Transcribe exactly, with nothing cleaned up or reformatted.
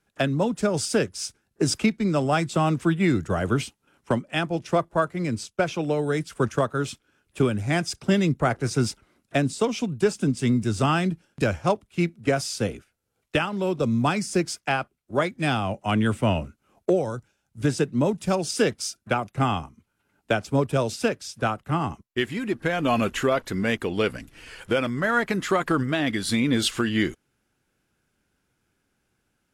And Motel six is keeping the lights on for you, drivers. From ample truck parking and special low rates for truckers to enhanced cleaning practices and social distancing designed to help keep guests safe. Download the My six app right now on your phone or visit motel six dot com. That's motel six dot com. If you depend on a truck to make a living, then American Trucker Magazine is for you.